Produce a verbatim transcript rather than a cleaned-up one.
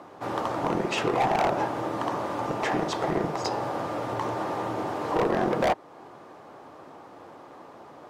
I want to make sure we have a transparent foreground to back.